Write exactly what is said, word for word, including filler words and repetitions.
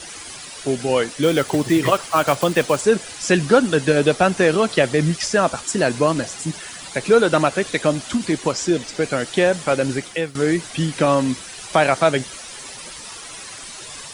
Oh boy. Là, le côté rock francophone était possible. C'est le gars de, de, de Pantera qui avait mixé en partie l'album, asti. Fait que là, là, dans ma tête, c'était comme tout est possible. Tu peux être un keb, faire de la musique heavy, puis comme faire affaire avec